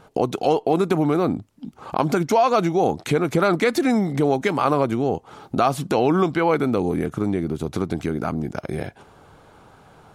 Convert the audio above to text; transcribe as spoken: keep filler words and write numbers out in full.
어, 어, 어느 때 보면은 암탉이 쪼아가지고 계란, 계란 깨트리는 경우가 꽤 많아가지고 나왔을 때 얼른 빼와야 된다고 예, 그런 얘기도 저 들었던 기억이 납니다. 예.